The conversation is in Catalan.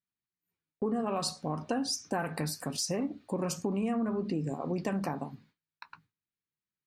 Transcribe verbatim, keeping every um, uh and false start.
Una de les portes, d'arc escarser, corresponia a una botiga, avui tancada.